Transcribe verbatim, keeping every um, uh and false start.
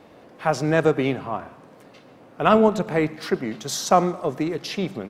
has never been higher. And I want to pay tribute to some of the achievements